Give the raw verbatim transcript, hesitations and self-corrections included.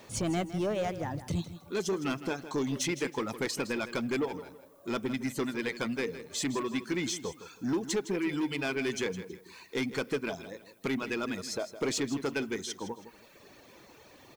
se ne è a Dio e agli altri. La giornata coincide con la festa della Candelora, la benedizione delle candele, simbolo di Cristo, luce per illuminare le genti. E in cattedrale, prima della messa, presieduta dal vescovo,